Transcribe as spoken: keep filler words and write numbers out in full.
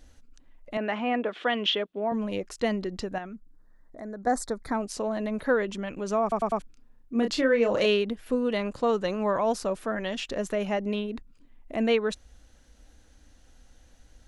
and the hand of friendship warmly extended to them, and the best of counsel and encouragement was offered. Material aid, food, and clothing were also furnished as they had need, and they were